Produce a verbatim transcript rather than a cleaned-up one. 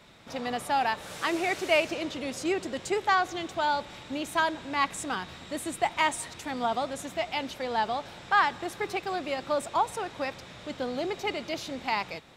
To Minnesota. I'm here today to introduce you to the two thousand twelve Nissan Maxima. This is the S trim level, this is the entry level, but this particular vehicle is also equipped with the limited edition package.